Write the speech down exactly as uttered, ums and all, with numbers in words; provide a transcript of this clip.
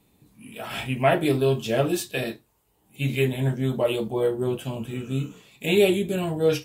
you might be a little jealous that he's getting interviewed by your boy Real Tune T V. And yeah, you've been on Real